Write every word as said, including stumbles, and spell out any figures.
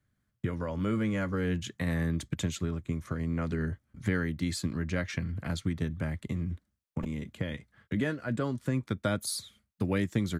the overall moving average and potentially looking for another very decent rejection as we did back in twenty-eight K. Again, I don't think that that's the way things are